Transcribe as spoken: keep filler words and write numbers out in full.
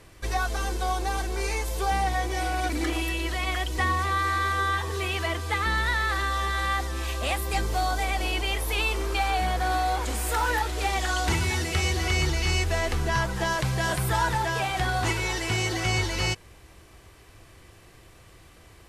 De abandonar mis sueños. Libertad, libertad. Es tiempo de vivir sin miedo. Yo solo quiero li, li, li, libertad. Ta, ta, solo ta, quiero li, li, li, li.